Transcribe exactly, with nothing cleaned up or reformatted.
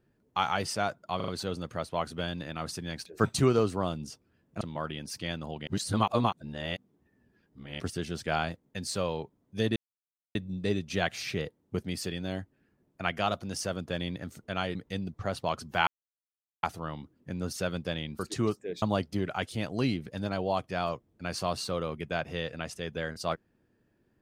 I, I sat, obviously I was in the press box, Ben, and I was sitting next to, for two of those runs, and Marty and scanned the whole game. Man, prestigious guy. And so they did, they did jack shit with me sitting there. And I got up in the seventh inning, and and I'm in the press box bathroom in the seventh inning for two. I'm like, dude, I can't leave. And then I walked out, and I saw Soto get that hit, and I stayed there and saw